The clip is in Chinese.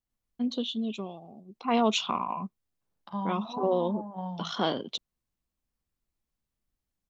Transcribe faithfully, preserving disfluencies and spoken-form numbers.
就是那种大药厂，然后哦，很